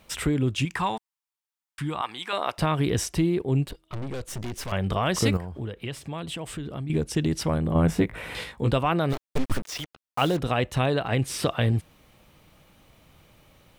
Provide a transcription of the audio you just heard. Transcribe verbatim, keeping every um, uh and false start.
Trilogy kaufen. Für Amiga, Atari S T und Amiga C D zweiunddreißig. Genau. Oder erstmalig auch für Amiga C D zweiunddreißig. Und da waren dann im Prinzip alle drei Teile eins zu eins